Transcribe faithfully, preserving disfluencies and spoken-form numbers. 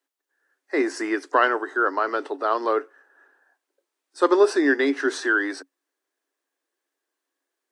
Hey Z, it's Brian over here at My Mental Download. So I've been listening to your nature series,